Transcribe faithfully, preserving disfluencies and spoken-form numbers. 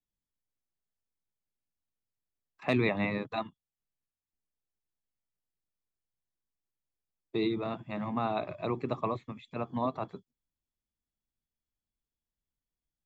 حلو يعني ده. في ايه بقى؟ يعني هما قالوا كده خلاص مفيش ثلاث نقط هتت...